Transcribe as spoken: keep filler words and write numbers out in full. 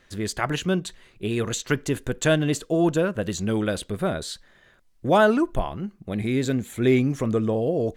the establishment, a restrictive paternalist order that is no less perverse. While Lupin, when he isn't fleeing from the law or